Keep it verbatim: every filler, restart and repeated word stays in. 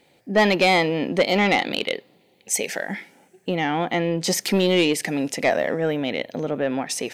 then again, the internet made it safer, you know, and just communities coming together really made it a little bit more safe